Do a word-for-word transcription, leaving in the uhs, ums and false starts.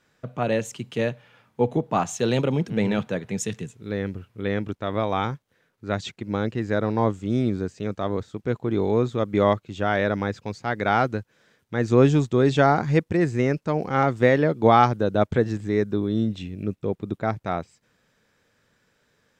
parece que quer ocupar. Você lembra muito bem, né, Uhum. Ortega? Tenho certeza. Lembro, lembro, tava lá. Os Arctic Monkeys eram novinhos, assim, eu tava super curioso. A Björk já era mais consagrada, mas hoje os dois já representam a velha guarda, dá pra dizer, do indie no topo do cartaz.